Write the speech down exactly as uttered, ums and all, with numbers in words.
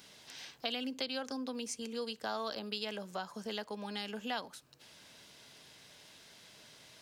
en el interior de un domicilio ubicado en Villa Los Bajos de la comuna de Los Lagos.